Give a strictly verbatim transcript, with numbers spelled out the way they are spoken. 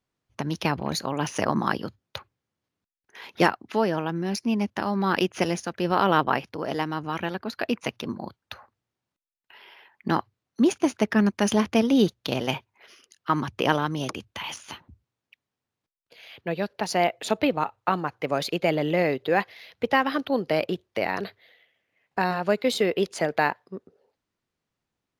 Että mikä voisi olla se oma juttu. Ja voi olla myös niin, että oma itselle sopiva ala vaihtuu elämän varrella, koska itsekin muuttuu. No, mistä sitten kannattaisi lähteä liikkeelle ammattialaa mietittäessä? No jotta se sopiva ammatti voisi itselle löytyä, pitää vähän tuntea itseään. Ää, voi kysyä itseltä,